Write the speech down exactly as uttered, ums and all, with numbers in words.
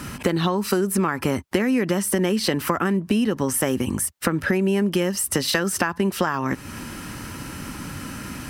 Then Whole Foods Market. They're your destination for unbeatable savings, from premium gifts to show-stopping flour.